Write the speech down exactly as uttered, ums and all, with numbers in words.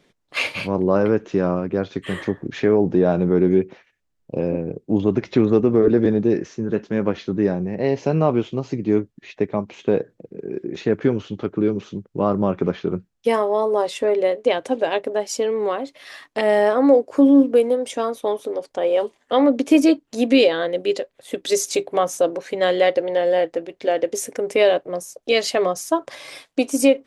Vallahi evet ya, gerçekten çok şey oldu yani, böyle bir e, uzadıkça uzadı, böyle beni de sinir etmeye başladı yani. E sen ne yapıyorsun? Nasıl gidiyor? İşte kampüste e, şey yapıyor musun? Takılıyor musun? Var mı arkadaşların? Ya vallahi şöyle ya tabii arkadaşlarım var. Ee, ama okul benim şu an son sınıftayım. Ama bitecek gibi yani bir sürpriz çıkmazsa bu finallerde, minallerde, bütlerde bir sıkıntı yaratmaz, yaşamazsam bitecek